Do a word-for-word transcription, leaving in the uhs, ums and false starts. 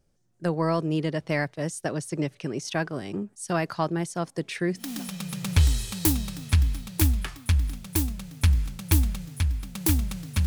the world needed a therapist that was significantly struggling. So I called myself The Truth.